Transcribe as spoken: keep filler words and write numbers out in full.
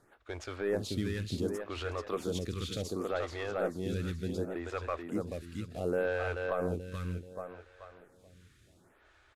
W końcu wyjaśnił dziecku, że no troszeczkę to czasu zajmie, za chwilę nie będzie tej zabawki, ale pan, pan, pan